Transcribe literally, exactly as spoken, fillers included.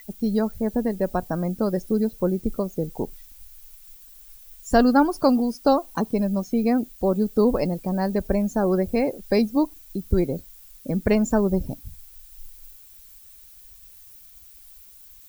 Castillo, jefe del Departamento de Estudios Políticos del C U C Ch. Saludamos con gusto a quienes nos siguen por YouTube en el canal de Prensa U D G, Facebook y Twitter, en Prensa U D G.